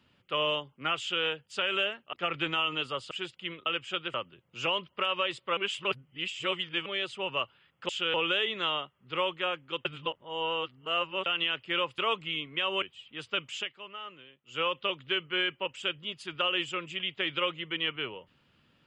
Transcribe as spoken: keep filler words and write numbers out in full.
To nasze cele, kardynalne zasady. Wszystkim, ale przede wszystkim rząd Prawa i Sprawiedliwości moje słowa. Kolejna droga do oddawania kierowcy drogi miało być. Jestem przekonany, że oto gdyby poprzednicy dalej rządzili, tej drogi by nie było.